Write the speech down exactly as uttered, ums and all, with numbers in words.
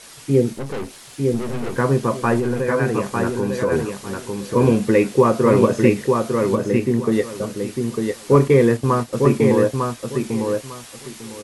Y, en, okay. y entonces acá mi papá yo le regalaría papá, la, consola, la consola, como un Play cuatro, algo así, Play cuatro, algo así, Play cinco ya está, Play cinco ya está, porque él es más, porque él es más, así como de